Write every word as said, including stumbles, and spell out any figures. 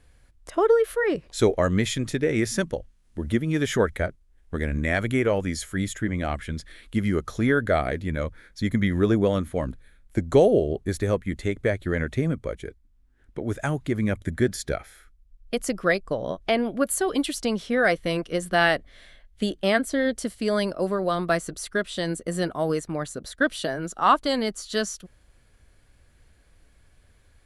Totally free. So our mission today is simple. We're giving you the shortcut. We're going to navigate all these free streaming options, give you a clear guide, you know, so you can be really well informed. The goal is to help you take back your entertainment budget, but without giving up the good stuff. It's a great goal. And what's so interesting here, I think, is that the answer to feeling overwhelmed by subscriptions isn't always more subscriptions. Often it's just